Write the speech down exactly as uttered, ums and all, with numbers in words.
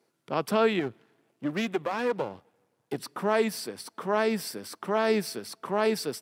But I'll tell you, you read the Bible, it's crisis, crisis, crisis, crisis.